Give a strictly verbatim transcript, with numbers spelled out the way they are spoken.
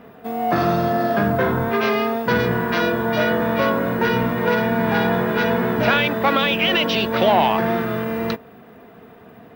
Time for my energy claw.